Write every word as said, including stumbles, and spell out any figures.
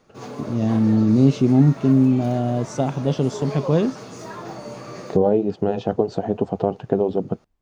يعني ماشي ممكن آه، الساعة حداشر الصبح كويس. كويس، ماشي، هكون صحيت وفطرت كده وظبطت